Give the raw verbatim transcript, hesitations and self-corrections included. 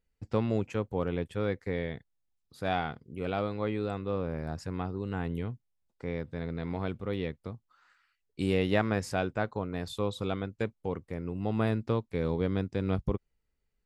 Esto mucho por el hecho de que, o sea, yo la vengo ayudando desde hace más de un año que tenemos el proyecto y ella me salta con eso solamente porque en un momento que obviamente no es por